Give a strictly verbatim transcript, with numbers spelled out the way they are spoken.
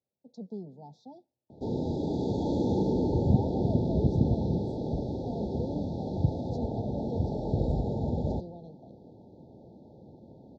To be Russia?